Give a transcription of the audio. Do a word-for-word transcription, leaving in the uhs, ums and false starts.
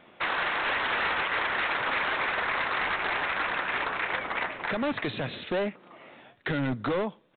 Comment est-ce que ça se fait qu'un gars